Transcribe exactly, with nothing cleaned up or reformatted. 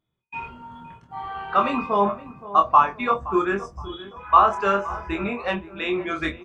Coming from a party of tourists, pastors singing and playing music,